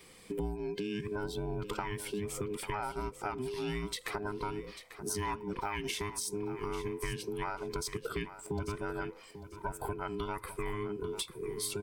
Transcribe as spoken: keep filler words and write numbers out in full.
die er so drei, vier, fünf Jahre anhielt, kann man dann sehr gut einschätzen, in welchen Jahren das geprägt wurde, aufgrund anderer Quellen und so.